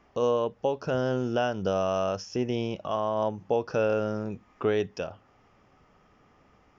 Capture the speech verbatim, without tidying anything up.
A broken land sitting on broken ground.